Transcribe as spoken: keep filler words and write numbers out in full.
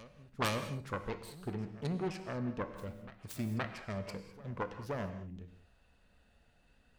While in the tropics, could an English army doctor have seen much hardship and got his arm wounded?